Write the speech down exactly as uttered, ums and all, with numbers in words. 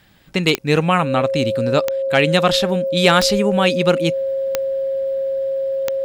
ത്തിന്റെ നിർമ്മാണം നടത്തിയിരിക്കുന്നത്. കഴിഞ്ഞ വർഷവും ഈ ആശയവുമായി ഇവർ